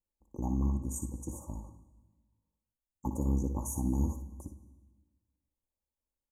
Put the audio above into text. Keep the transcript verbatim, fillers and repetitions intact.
la mort de son petit frère, interrogé par sa mère qui,